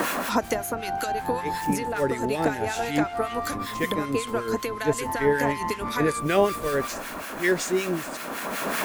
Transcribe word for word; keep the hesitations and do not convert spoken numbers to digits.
हत्या समेत गरेको जिल्ला प्रहरी कार्यालयका प्रमुख ढकेन्द्र खतेवडाले जानकारी दिनुभयो।